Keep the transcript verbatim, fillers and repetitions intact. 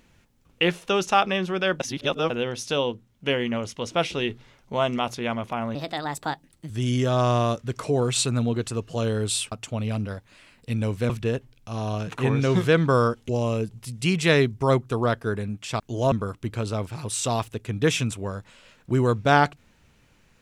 If those top names were there, they were still very noticeable, especially when Matsuyama finally hit that last putt. The uh, the course, and then we'll get to the players, twenty under. In November, it uh, in November was D J broke the record and shot lumber because of how soft the conditions were. We were back